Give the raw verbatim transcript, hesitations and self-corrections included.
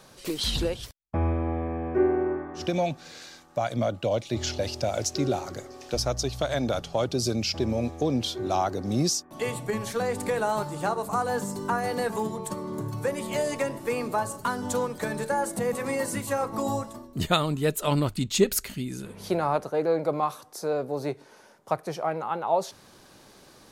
Schlecht. Stimmung war immer deutlich schlechter als die Lage. Das hat sich verändert. Heute sind Stimmung und Lage mies. Ich bin schlecht gelaunt, ich habe auf alles eine Wut. Wenn ich irgendwem was antun könnte, das täte mir sicher gut. Ja, und jetzt auch noch die Chipskrise. China hat Regeln gemacht, wo sie praktisch einen an aus